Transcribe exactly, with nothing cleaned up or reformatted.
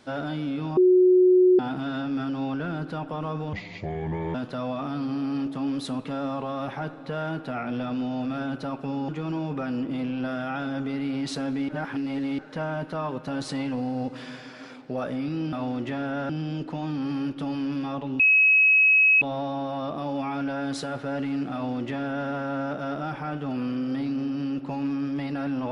أيها آمنوا لا تقربوا الصلاة وأنتم سكارى حتى تعلموا ما تقولون جنوبا إلا عابري سبيل حتى تغتسلوا وإن أو جاء كنتم مرضى أو على سفر أو جاء أحد منكم من الغيب